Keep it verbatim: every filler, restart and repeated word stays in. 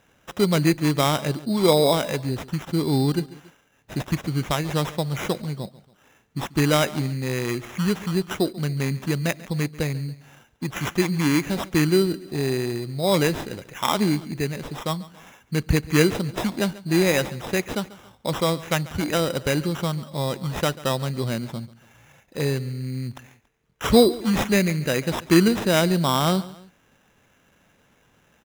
Det mig lidt ved var, at udover at vi har skiftet otte, så skiftede vi faktisk også formation i går. Vi spiller en øh, fire fire to, men med en diamant på midtbanen. Et system, vi ikke har spillet øh, more or less, eller det har vi ikke i denne her sæson, med Pep Biel som tier, Leaer som sekser, og så flankeret af Baldursson og Isak Bergman Johansson. Øhm, to islændinge, der ikke har spillet særlig meget.